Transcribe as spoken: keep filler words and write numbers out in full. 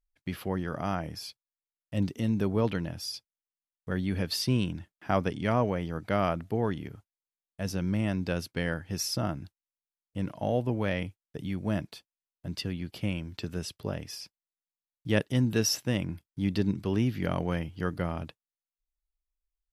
before your eyes, and in the wilderness, where you have seen how that Yahweh your God bore you, as a man does bear his son, in all the way that you went until you came to this place. Yet in this thing you didn't believe Yahweh your God,